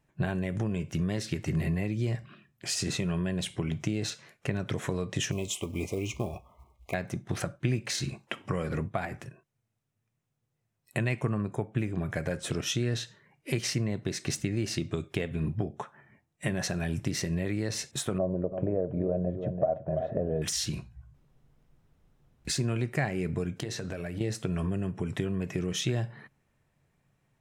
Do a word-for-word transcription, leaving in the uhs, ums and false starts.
να ανέβουν οι τιμές για την ενέργεια στις Ηνωμένες Πολιτείες και να τροφοδοτήσουν έτσι τον πληθωρισμό, κάτι που θα πλήξει τον πρόεδρο Biden. Ένα οικονομικό πλήγμα κατά της Ρωσίας έχει συνέπειες και στη Δύση, είπε ο Kevin Book, ένας αναλυτής ενέργειας στον όμιλο Clearview Energy Partners ελ ελ σι. Συνολικά οι εμπορικές ανταλλαγές των ΗΠΑ με τη Ρωσία